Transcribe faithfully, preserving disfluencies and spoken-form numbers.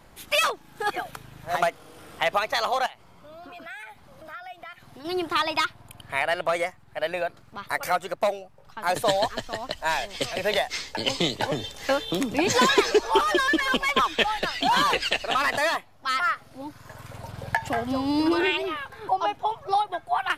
tiêu mày hay phán chạy là hốt này miền na tha lên ta nhưng tha lên ta hai đây là bao vậy hai đây lươn à khao chưa cái bông ăn số à ăn thứ vậy đi lên ôi nó mày bỏng tôi nè nó lại tới rồi bà chồng mày ôm mày phun lôi một con à